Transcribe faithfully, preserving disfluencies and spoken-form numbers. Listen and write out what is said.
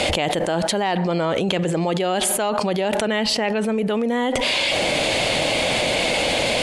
keltett a családban, a, inkább ez a magyar szak, magyar tanárság az, ami dominált.